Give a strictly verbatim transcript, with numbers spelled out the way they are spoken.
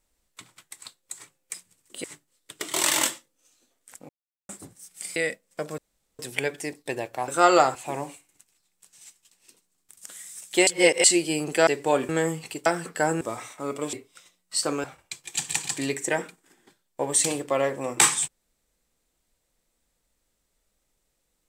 Και από ό,τι βλέπετε πεντακάθαρο και έτσι γενικά τα υπόλοιπα και τα κάνω, αλλά προς στα με πλήκτρα, όπως είναι για παράδειγμα